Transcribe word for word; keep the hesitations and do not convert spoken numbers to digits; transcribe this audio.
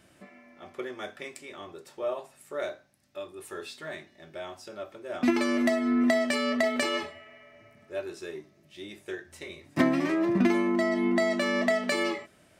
I'm putting my pinky on the twelfth fret of the first string and bouncing up and down. That is a G thirteenth.